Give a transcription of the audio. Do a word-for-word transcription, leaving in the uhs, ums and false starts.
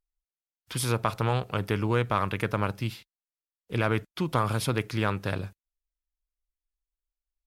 Tous ces appartements ont été loués par Enriqueta Martí. Elle avait tout un réseau de clientèle.